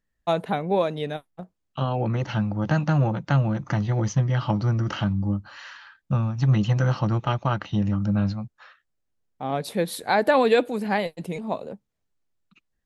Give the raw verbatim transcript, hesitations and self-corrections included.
啊，谈过，你呢？啊、我没谈过，但但我但我感觉我身边好多人都谈过，嗯、就每天都有好多八卦可以聊的那种。啊，确实，哎，但我觉得不谈也挺好的。